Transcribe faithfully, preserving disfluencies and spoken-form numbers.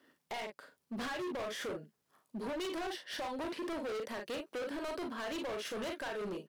এক, ভারী বর্ষণ। ভূমিধস সংগঠিত হয়ে থাকে প্রধানত ভারী বর্ষণের কারণে।